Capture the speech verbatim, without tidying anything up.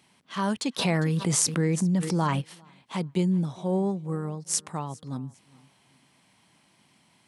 How to carry this burden of life had been the whole world's problem.